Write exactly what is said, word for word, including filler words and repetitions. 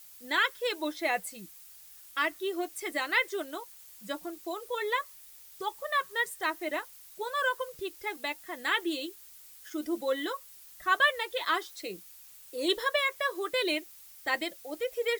না খেয়ে বসে আছি। আর কি হচ্ছে জানার জন্য যখন ফোন করলাম, তখন আপনার স্টাফেরা কোনো রকম ঠিকঠাক ব্যাখ্যা না দিয়েই শুধু বলল খাবার নাকি আসছে। এইভাবে একটা হোটেলের তাদের অতিথিদের